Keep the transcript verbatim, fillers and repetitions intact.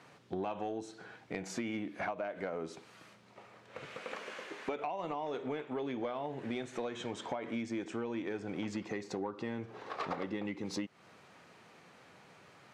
levels and see how that goes. But all in all, it went really well. The installation was quite easy. It really is an easy case to work in. Um, again, you can see